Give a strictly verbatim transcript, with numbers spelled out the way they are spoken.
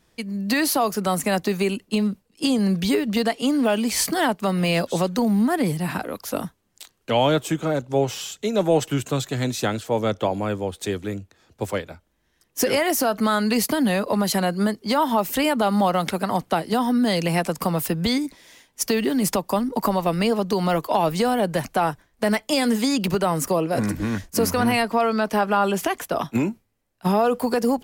Du sa också, dansken, att du vill in, inbjud, bjuda in våra lyssnare att vara med och vara domare i det här också. Ja, jag tycker att vårs, en av våra lyssnare ska ha en chans för att vara domare i vår tävling på fredag. Så är det så att man lyssnar nu och man känner att men jag har fredag morgon klockan åtta, jag har möjlighet att komma förbi studion i Stockholm och komma och vara med och vara domare och avgöra detta, denna envig på dansgolvet. Mm-hmm. Så ska man hänga kvar och med att tävla alldeles strax då? Mm. Har du kokat ihop